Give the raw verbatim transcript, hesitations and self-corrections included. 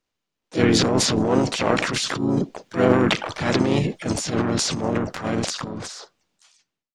There is also one charter school, Brevard Academy, and several smaller private schools.